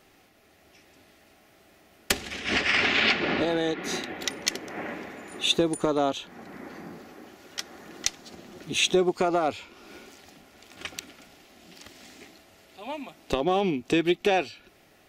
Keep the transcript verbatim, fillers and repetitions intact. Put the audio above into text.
Evet. İşte bu kadar. İşte bu kadar. Tamam mı? Tamam. Tebrikler.